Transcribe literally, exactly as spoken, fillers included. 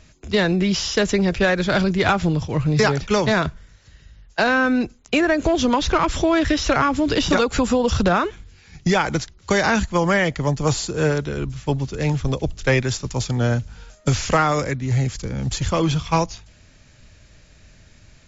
Ja, en die setting heb jij dus eigenlijk die avonden georganiseerd. Ja, klopt. Ja. Um, iedereen kon zijn masker afgooien gisteravond. Is dat ja. ook veelvuldig gedaan? Ja, dat kon je eigenlijk wel merken. Want er was uh, de, bijvoorbeeld een van de optredens. Dat was een, uh, een vrouw en die heeft uh, een psychose gehad.